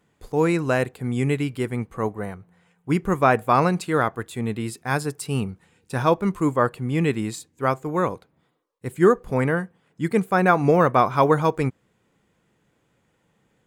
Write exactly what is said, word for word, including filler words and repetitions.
employee-led community giving program. We provide volunteer opportunities as a team to help improve our communities throughout the world. If you're a pointer, you can find out more about how we're helping